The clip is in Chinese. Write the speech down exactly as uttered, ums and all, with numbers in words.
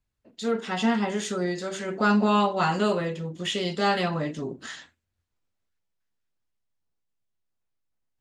就是爬山还是属于就是观光玩乐为主，不是以锻炼为主。